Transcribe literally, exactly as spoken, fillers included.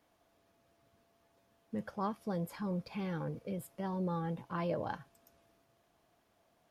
McLaughlin's hometown is Belmond, Iowa.